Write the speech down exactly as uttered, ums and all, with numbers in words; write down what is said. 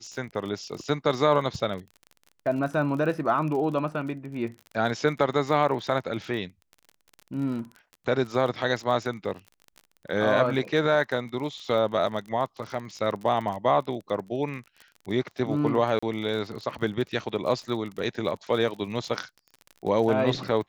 السنتر لسه، السنتر ظهر وانا في ثانوي. كان مثلا مدرس يبقى عنده اوضه مثلا بيدي فيها. يعني السنتر ده ظهر وسنه ألفين. امم ابتدت ظهرت حاجه اسمها سنتر. آه اه قبل كده كان دروس آه، بقى مجموعات خمسه اربعه مع بعض وكربون ويكتب، وكل امم واحد وصاحب البيت ياخد الاصل والبقيه الاطفال ياخدوا النسخ، واول ايوه نسخه